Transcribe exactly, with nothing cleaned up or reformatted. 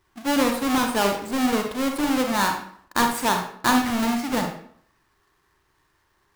बर' समाजाव जोंल'थ' जौ लोङा। आच्छा, आं थांनांसिगोन।